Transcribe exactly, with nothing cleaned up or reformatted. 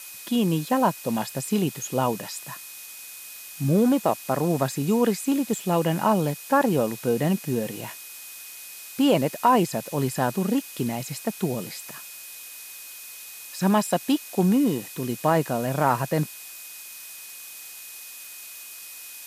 kiinni jalattomasta silityslaudasta. Muumipappa ruuvasi juuri silityslaudan alle tarjoilupöydän pyöriä. Pienet aisat oli saatu rikkinäisestä tuolista. Samassa pikku Myy tuli paikalle raahaten